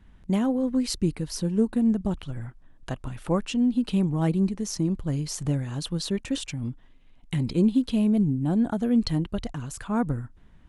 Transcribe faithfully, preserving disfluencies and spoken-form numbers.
Now will we speak of Sir Lucan the butler, that by fortune he came riding to the same place thereas was Sir Tristram, and in he came in none other intent but to ask harbour.